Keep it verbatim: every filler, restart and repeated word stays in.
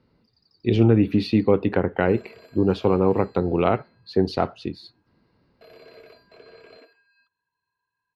És un edifici gòtic arcaic d'una sola nau rectangular, sense absis.